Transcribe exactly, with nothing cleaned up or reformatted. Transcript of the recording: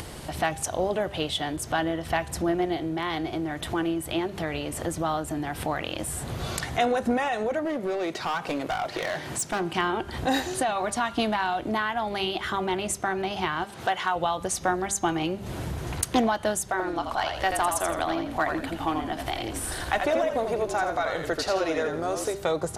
affects older patients, but it affects women and men in their twenties and thirties as well as in their forties. And with men, what are we really talking about here? Sperm count. So we're talking about not only how many sperm they have, but how well the sperm are swimming, and what those sperm look like. That's also a really important component of things. I feel like when people talk about infertility, they're mostly focused